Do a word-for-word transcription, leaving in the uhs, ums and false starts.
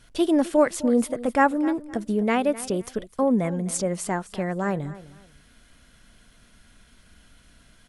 Taking the forts means that the government of the United States would own them instead of South Carolina.